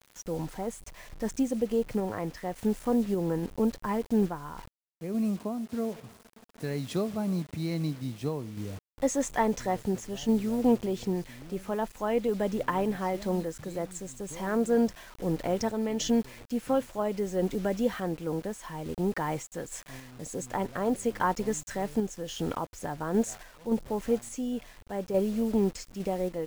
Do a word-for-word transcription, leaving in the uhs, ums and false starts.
Sturm fest, dass diese Begegnung ein Treffen von Jungen und Alten war. Es ist ein Treffen zwischen Jugendlichen, die voller Freude über die Einhaltung des Gesetzes des Herrn sind, und älteren Menschen, die voll Freude sind über die Handlung des Heiligen Geistes. Es ist ein einzigartiges Treffen zwischen Observanz und Prophezie, bei der die Jugend, die der Regel